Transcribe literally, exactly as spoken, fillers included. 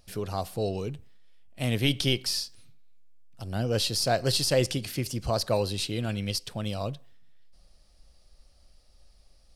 midfield, half forward. And if he kicks, I don't know, let's just say let's just say he's kicked fifty plus goals this year and only missed twenty odd.